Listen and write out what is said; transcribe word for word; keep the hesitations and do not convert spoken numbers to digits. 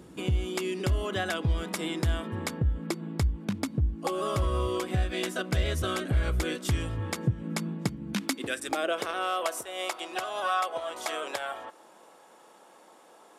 And you know that I want it now. Oh, heaven's a place on earth with you. It doesn't matter how I sing, you know I want you now.